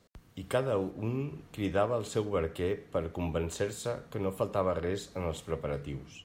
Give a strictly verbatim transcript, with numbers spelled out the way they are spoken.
I cada un cridava al seu barquer per convèncer-se que no faltava res en els preparatius.